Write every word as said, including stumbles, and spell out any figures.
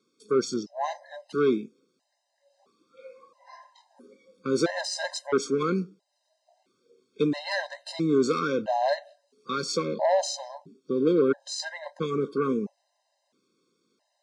verses one and three. Isaiah six, verse one. In the year that King Uzziah died, I saw also the Lord sitting upon a throne,